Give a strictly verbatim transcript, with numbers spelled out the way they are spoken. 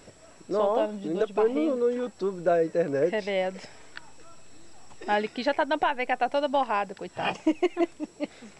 Não, ainda põe no, no YouTube da internet. Credo. Ali que já tá dando pra ver que ela tá toda borrada, coitada.